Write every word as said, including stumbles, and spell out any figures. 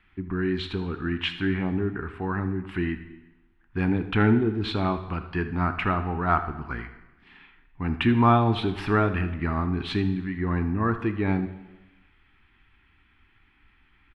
We breezed till it reached three hundred or four hundred feet. Then it turned to the south, but did not travel rapidly. When two miles of thread had gone, it seemed to be going north again,